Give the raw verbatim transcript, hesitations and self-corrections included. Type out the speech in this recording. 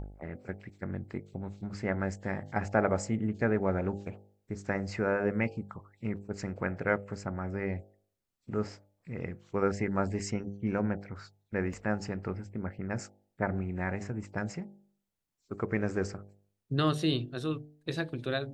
eh, prácticamente, ¿cómo, cómo se llama esta? Hasta la Basílica de Guadalupe, que está en Ciudad de México, y pues se encuentra pues a más de dos, eh, puedo decir, más de cien kilómetros de distancia. Entonces, ¿te imaginas caminar esa distancia? ¿Tú qué opinas de eso? No, sí, eso, esa cultura